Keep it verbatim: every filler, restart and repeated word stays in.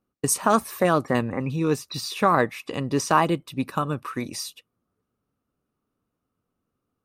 His health failed him and he was discharged and decided to become a priest.